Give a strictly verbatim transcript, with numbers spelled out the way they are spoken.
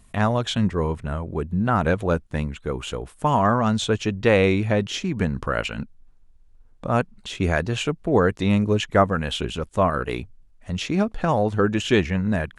Alexandrovna would not have let things go so far on such a day had she been present. But she had to support the English governess's authority, and she upheld her decision that